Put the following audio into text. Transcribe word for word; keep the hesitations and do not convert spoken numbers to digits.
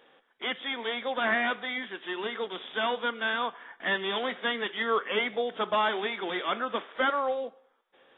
It's illegal to have these. It's illegal to sell them now. And the only thing that you're able to buy legally under the federal